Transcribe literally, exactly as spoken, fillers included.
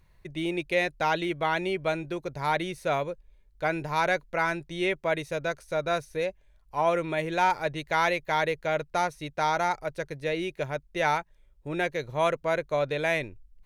ओहि दिनकेँ तालिबानी बन्दूकधारीसभ कन्धारक प्रान्तीय परिषदक सदस्य आओर महिला अधिकार कार्यकर्ता सितारा अचकजइक हत्या हुनक घर पर कऽ देलनि।